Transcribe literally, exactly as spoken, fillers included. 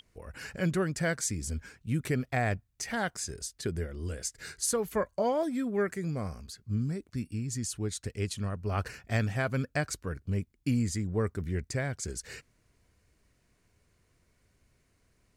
And during tax season, you can add taxes to their list. So for all you working moms, make the easy switch to H and R Block and have an expert make easy work of your taxes.